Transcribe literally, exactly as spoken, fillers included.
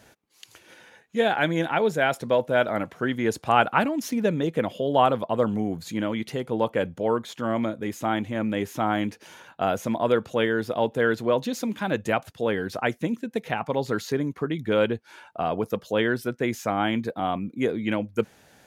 Yeah, I mean, I was asked about that on a previous pod. I don't see them making a whole lot of other moves. You know, you take a look at Borgstrom, they signed him, they signed uh, some other players out there as well, just some kind of depth players. I think that the Capitals are sitting pretty good uh, with the players that they signed. Um, you, you know, the